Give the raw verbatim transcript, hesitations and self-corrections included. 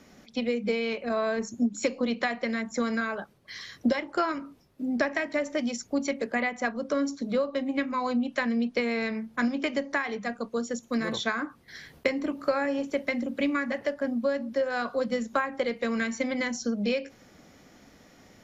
motive de uh, securitate națională. Doar că toată această discuție pe care ați avut-o în studio, pe mine m-au uimit anumite, anumite detalii, dacă pot să spun așa, pentru că este pentru prima dată când văd o dezbatere pe un asemenea subiect